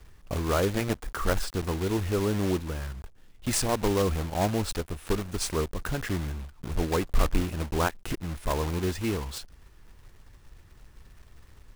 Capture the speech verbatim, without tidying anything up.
Arriving at the crest of a little hill in the woodland, he saw below him, almost at the foot of the slope, a countryman with a white puppy and a black kitten following at his heels.